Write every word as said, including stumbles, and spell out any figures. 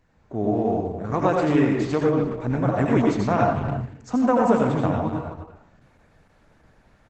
여러 가지 지적을 받는 건 알고 있지만 선당우사 정신이 나옵니다.